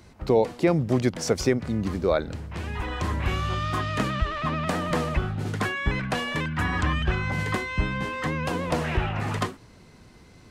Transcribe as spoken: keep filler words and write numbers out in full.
то кем будет совсем индивидуальным.